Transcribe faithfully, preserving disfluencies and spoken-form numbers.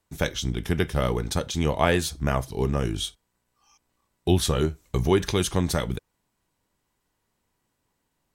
infection that could occur when touching your eyes, mouth or nose. Also, avoid close contact with